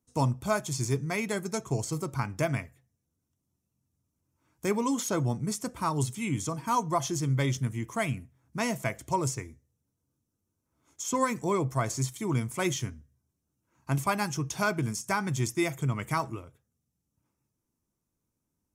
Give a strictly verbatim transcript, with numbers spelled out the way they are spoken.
bond purchases it made over the course of the pandemic. They will also want Mister Powell's views on how Russia's invasion of Ukraine may affect policy. Soaring oil prices fuel inflation, and financial turbulence damages the economic outlook.